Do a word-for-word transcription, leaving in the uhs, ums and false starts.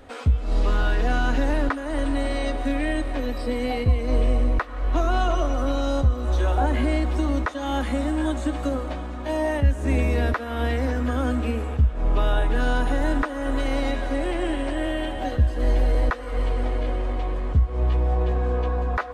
पाया है मैंने फिर तुझे, हो चाहे तू चाहे मुझको, ऐसी अदाएं मांगी, पाया है मैंने फिर